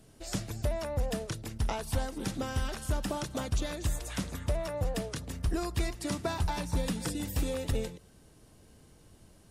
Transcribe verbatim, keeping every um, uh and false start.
I swear with my hands up up my chest. Look into my eyes, yeah, you see fear.